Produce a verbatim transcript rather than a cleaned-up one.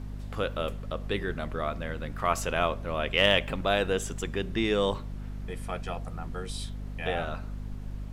put a, a bigger number on there, then cross it out. They're like, yeah, come buy this. It's a good deal. They fudge out the numbers. Yeah. yeah.